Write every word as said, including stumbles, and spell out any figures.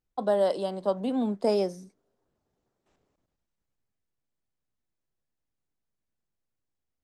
بر- يعني تطبيق ممتاز.